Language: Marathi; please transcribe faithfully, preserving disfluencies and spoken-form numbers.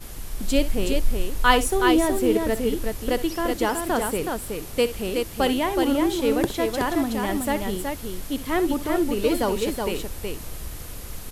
जेथे जेथे आयसोनिया झेड प्रति प्रतिकार जास्त असेल तेथे पर्याय म्हणून शेवटच्या चार महिन्यांसाठी इथॅम्बुटोल दिले जाऊ शकते.